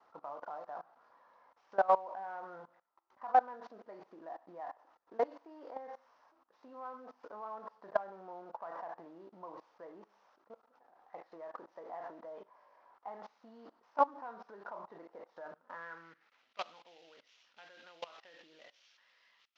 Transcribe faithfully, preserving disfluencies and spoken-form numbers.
about either. So, um, have I mentioned Lacey yet? Lacey is, she runs around the dining room quite happily most days. Actually, I could say every day. And she sometimes will come to the kitchen, um, but not always. I don't know what her deal is.